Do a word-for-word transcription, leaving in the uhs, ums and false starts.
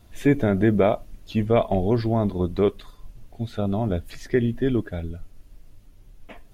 C'est un débat qui va en rejoindre d'autres concernant la fiscalité locale.